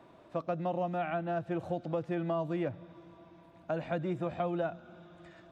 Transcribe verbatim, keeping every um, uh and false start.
فقد مر معنا في الخطبة الماضية الحديث حول